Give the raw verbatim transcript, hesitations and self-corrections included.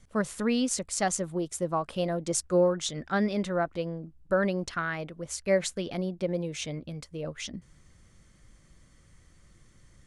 For three successive weeks, the volcano disgorged an uninterrupting, burning tide with scarcely any diminution into the ocean.